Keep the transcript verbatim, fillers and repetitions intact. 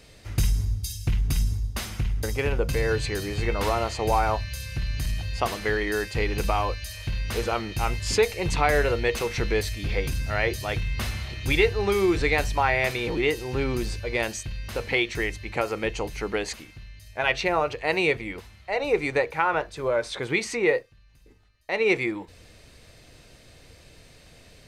We're going to get into the Bears here because it's going to run us a while. Something I'm very irritated about is I'm, I'm sick and tired of the Mitchell Trubisky hate, all right? Like, we didn't lose against Miami. We didn't lose against the Patriots because of Mitchell Trubisky. And I challenge any of you, any of you that comment to us, because we see it, any of you